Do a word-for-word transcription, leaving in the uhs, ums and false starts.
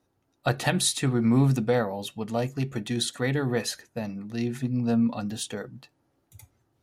Attempts to remove the barrels would likely produce greater risk than leaving them undisturbed.